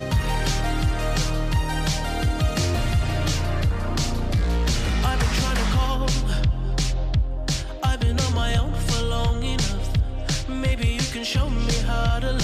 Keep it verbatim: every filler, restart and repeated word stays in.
Show me how to